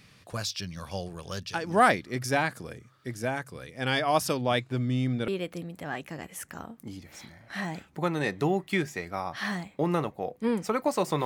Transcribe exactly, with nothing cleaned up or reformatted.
question your whole religion. I, right, exactly, exactly. And I also like the meme that 入れてみてはいかがですか？いいですね。はい。僕のね同級生が女の子、はい、それこそその